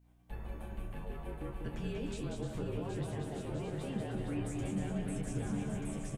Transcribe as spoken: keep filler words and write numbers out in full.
The pH level for the water sample in Athena reads ten point six nine.